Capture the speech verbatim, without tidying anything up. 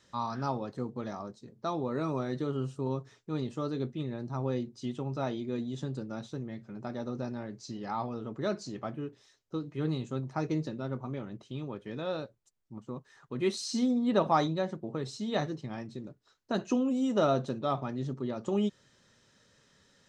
啊，那我就不了解。但我认为就是说，因为你说这个病人他会集中在一个医生诊断室里面，可能大家都在那儿挤啊，或者说不叫挤吧，就是都，比如你说他给你诊断着，旁边有人听，我觉得怎么说？我觉得西医的话应该是不会，西医还是挺安静的。但中医的诊断环境是不一样，中医